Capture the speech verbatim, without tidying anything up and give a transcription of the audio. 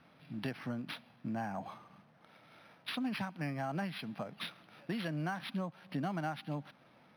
different now. Something's happening in our nation, folks. These are national, denominational